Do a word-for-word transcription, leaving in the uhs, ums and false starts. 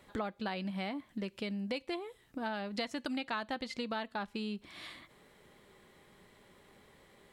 Plot line है, लेकिन देखते हैं। जैसे तुमने कहा था पिछली बार, काफ़ी